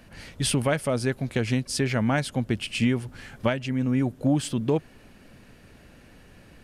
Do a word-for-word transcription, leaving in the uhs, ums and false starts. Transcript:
Isso vai fazer com que a gente seja mais competitivo, vai diminuir o custo do